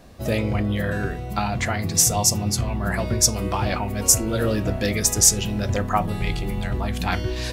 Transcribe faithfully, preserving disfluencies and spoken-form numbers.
thing when you're uh, trying to sell someone's home or helping someone buy a home. It's literally the biggest decision that they're probably making in their lifetime.